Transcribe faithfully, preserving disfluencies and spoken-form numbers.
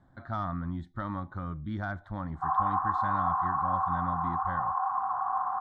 dot com and use promo code beehive twenty for twenty percent off your golf and M L B apparel.